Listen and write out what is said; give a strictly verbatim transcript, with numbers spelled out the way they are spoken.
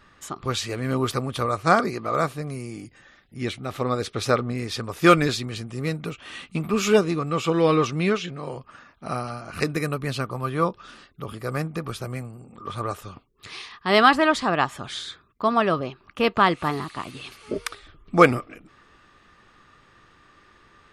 Pues sí, a mí me gusta mucho abrazar y que me abracen y, y es una forma de expresar mis emociones y mis sentimientos. Incluso, ya digo, no solo a los míos, sino a gente que no piensa como yo, lógicamente, pues también los abrazo. Además de los abrazos, ¿cómo lo ve? ¿Qué palpa en la calle? Bueno,